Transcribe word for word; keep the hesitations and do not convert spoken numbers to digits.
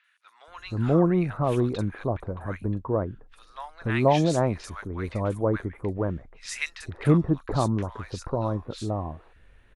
The morning hurry and flutter had been great, for long and anxiously as I had waited for Wemmick, his hint had come like a surprise at last.